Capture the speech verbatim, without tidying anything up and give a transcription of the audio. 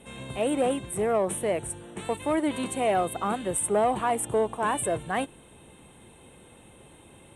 eight eight zero six for further details on the SLO High School class of nineteen